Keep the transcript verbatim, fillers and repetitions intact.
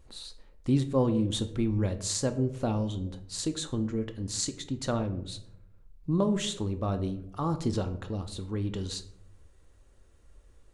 These volumes have been read seven thousand six hundred sixty times, mostly by the artisan class of readers.